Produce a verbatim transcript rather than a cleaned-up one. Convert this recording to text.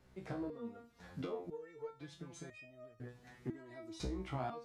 Come among them. Don't worry what dispensation you live in. You're going to have the same trials.